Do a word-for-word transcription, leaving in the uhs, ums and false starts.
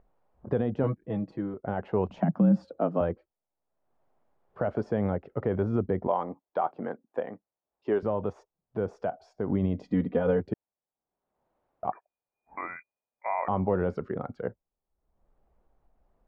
then I jump into an actual checklist of like prefacing like, okay, this is a big, long document thing. Here's all the, the steps that we need to do together to onboard it as a freelancer.